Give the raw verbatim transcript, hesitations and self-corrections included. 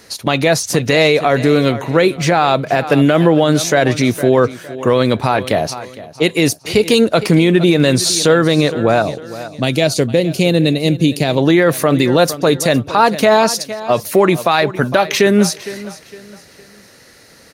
My guests today are doing a great job at the number one strategy for growing a podcast. It is picking a community and then serving it well. My guests are Ben Cannon and M P Cavalier from the Let's Play ten podcast of forty-five Productions.